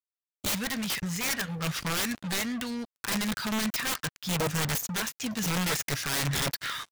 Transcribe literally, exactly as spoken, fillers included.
Ich würde mich sehr darüber freuen, wenn du einen Kommentar abgeben würdest, was dir besonders gefallen hat